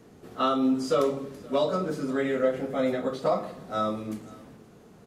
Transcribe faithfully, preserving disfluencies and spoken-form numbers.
Um, so, welcome. This is the Radio Direction Finding Networks talk. Um,